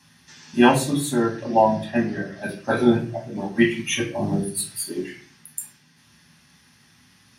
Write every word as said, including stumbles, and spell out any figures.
He also served a long tenure as president of the Norwegian Shipowners' Association.